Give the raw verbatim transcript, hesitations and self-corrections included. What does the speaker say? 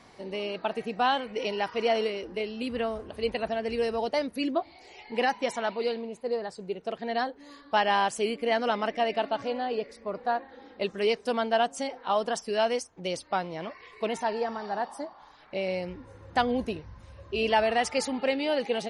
de participar en la Feria del, del Libro, la Feria Internacional del Libro de Bogotá, en Filbo, gracias al apoyo del Ministerio de la Subdirector General, para seguir creando la marca de Cartagena y exportar el proyecto Mandarache a otras ciudades de España, ¿no? Con esa guía Mandarache eh, tan útil. Y la verdad es que es un premio del que nos